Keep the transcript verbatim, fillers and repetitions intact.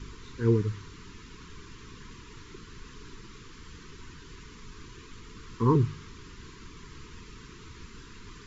هو ده اه